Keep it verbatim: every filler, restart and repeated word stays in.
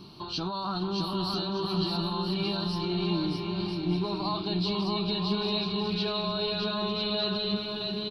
شما هنوز تو سن جوانی هستی. میگفت آخر چیزی که توی کوچه‌های مدینه